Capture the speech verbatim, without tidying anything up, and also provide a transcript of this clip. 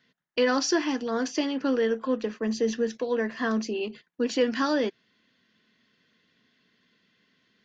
It also had long-standing political differences with Boulder County, which impelled it.